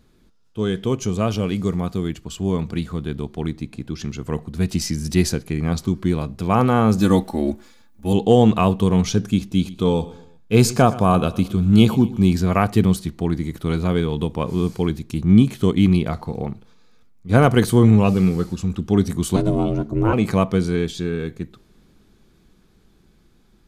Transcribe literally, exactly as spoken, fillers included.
To je to, čo zažal Igor Matovič po svojom príchode do politiky, tuším, že v roku dvetisícdesať, kedy nastúpil, a dvanásť rokov bol on autorom všetkých týchto eskapád a týchto nechutných zvráteností v politike, ktoré zaviedol do politiky nikto iný ako on. Ja napriek svojmu mladému veku som tú politiku sledoval už ako malý chlapec, ešte keď